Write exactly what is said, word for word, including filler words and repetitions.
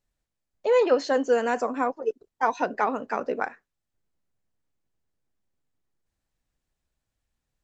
因为有绳子的那种，它会到很高很高，对吧？